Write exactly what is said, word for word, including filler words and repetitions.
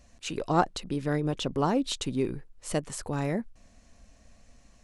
"She ought to be very much obliged to you," said the squire.